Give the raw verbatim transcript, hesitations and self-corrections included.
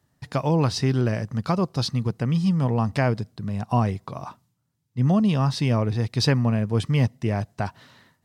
ehkä olla silleen, että me katsottaisiin, niin kuin, että mihin me ollaan käytetty meidän aikaa. Niin moni asia olisi ehkä semmoinen, että voisi miettiä, että